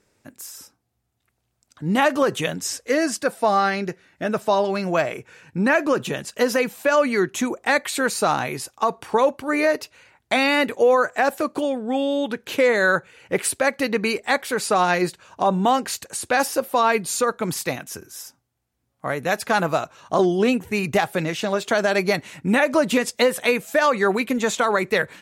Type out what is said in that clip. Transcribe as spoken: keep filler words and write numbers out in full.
Negligence is defined in the following way. Negligence is a failure to exercise appropriate and or ethical ruled care expected to be exercised amongst specified circumstances. All right, that's kind of a, a lengthy definition. Let's try that again. Negligence is a failure. We can just start right there.